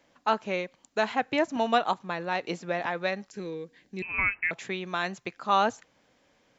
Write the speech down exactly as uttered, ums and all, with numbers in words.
Okay, the happiest moment of my life is when I went to New Zealand for three months because